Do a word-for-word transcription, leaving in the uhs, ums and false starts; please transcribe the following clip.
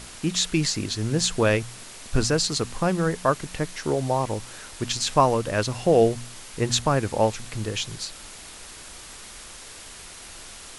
Each species, in this way, possesses a primary architectural model which is followed as a whole in spite of altered conditions.